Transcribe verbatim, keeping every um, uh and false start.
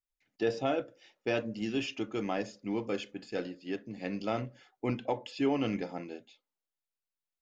Deshalb werden diese Stücke meist nur bei spezialisierten Händlern und Auktionen gehandelt.